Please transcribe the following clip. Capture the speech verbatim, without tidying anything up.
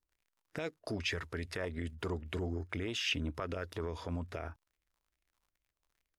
Так кучер притягивает друг к другу клещи неподатливого хомута.